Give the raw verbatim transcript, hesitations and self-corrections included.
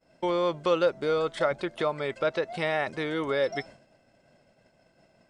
Bullet bill tried to kill me, but it can't do it.